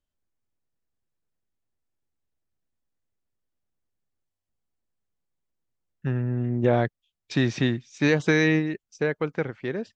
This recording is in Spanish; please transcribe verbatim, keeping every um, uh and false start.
Mm, ya, sí, sí, sí, ya sé, sé a cuál te refieres.